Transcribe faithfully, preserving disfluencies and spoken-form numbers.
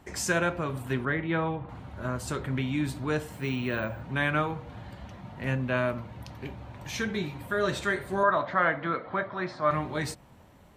setup of the radio uh, so it can be used with the uh, Nano, and um, it should be fairly straightforward. I'll try to do it quickly so I don't waste